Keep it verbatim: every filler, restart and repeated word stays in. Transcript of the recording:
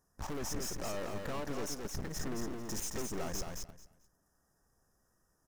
policies are regarded as potentially destabilizing.